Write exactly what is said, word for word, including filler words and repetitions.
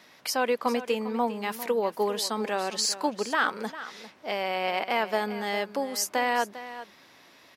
Så har det kommit in många frågor som rör skolan, eh, även bostad,